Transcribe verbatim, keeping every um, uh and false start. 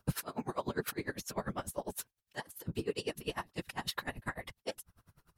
a foam roller for your sore muscles. That's the beauty of the Active Cash credit card. It's